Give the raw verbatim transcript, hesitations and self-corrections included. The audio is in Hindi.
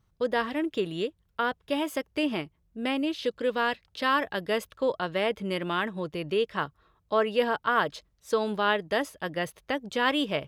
उदाहरण के लिए, आप कह सकते हैं, मैंने शुक्रवार चार अगस्त को अवैध निर्माण होते देखा और यह आज, सोमवार दस अगस्त तक जारी है।